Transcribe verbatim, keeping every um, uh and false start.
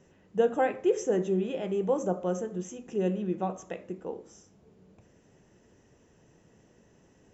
the corrective surgery enables the person to see clearly without spectacles